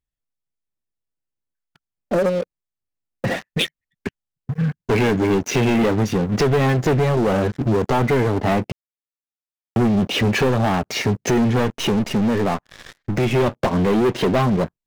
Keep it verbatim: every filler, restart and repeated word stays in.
呃，不是不是，其实也不行。这边这边我我到这儿后台，如果你停车的话，停自行车停停的是吧？你必须要绑着一个铁棒子，